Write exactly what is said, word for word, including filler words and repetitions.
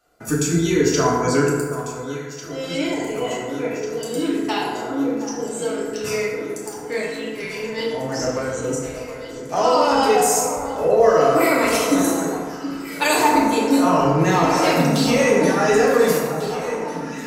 For two years, John Wizard. For two years, John Wizard. Oh my god, what is this? Oh, it's Aura. Where am I? I don't have a game. Oh no, I'm kidding, guys. Every